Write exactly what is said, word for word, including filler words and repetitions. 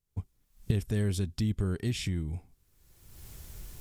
if there's a deeper issue